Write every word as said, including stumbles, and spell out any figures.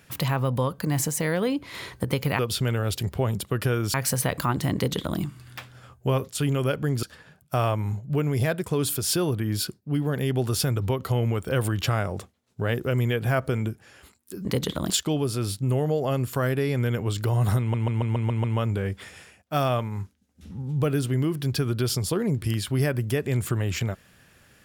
to have a book necessarily, that they could have some interesting points because access that content digitally. Well, so, you know, that brings, um, when we had to close facilities, we weren't able to send a book home with every child, right? I mean, it happened digitally. School was as normal on Friday and then it was gone on Monday. Um, but as we moved into the distance learning piece, we had to get information out.